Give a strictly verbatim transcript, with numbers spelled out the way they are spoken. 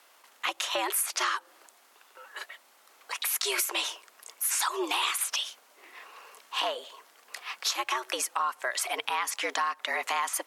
I can't stop. Excuse me. So nasty. Hey, check out these offers and ask your doctor if acid...